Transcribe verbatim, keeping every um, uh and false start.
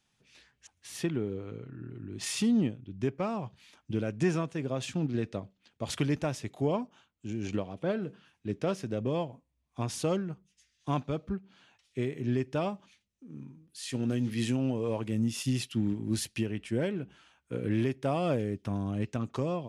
C'est le, le, le signe de départ de la désintégration de l'État. Parce que l'État, c'est quoi ? je, je le rappelle, l'État, c'est d'abord un sol, un peuple, et l'État, si on a une vision organiciste ou, ou spirituelle, euh, l'État est un, est un corps